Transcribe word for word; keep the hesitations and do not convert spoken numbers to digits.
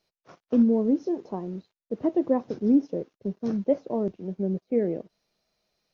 In more recent times, the petrographic research confirmed this origin of the material.